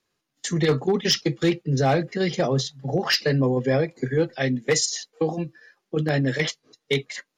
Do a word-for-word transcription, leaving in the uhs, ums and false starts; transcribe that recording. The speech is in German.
Zu der gotisch geprägten Saalkirche aus Bruchsteinmauerwerk gehört ein Westturm und ein Rechteckgiebel.